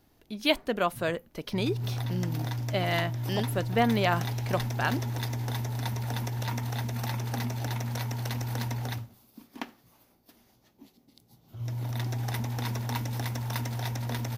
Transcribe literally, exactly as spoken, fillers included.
Jättebra för teknik mm. Eh, mm. och för att vänja kroppen.